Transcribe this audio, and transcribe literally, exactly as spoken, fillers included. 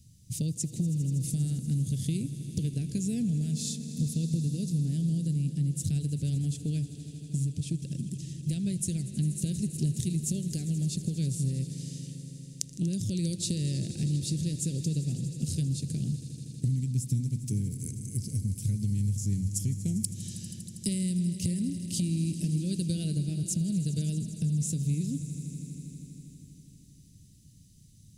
הופעות סיכום למופע הנוכחי, פרידה כזה, ממש הופעות בודדות, ומהר מאוד אני, אני צריכה לדבר על מה שקורה. זה פשוט, גם ביצירה, אני צריך להתחיל ליצור גם על מה שקורה, זה לא יכול להיות שאני אמשיך לייצר אותו דבר אחרי מה שקרה. אבל נגיד בסטנדאפ, את, את, את מתחילה לדמיין איך זה מצחיק גם? כן, כי אני לא אדבר על הדבר עצמו, אני אדבר על, על מסביב.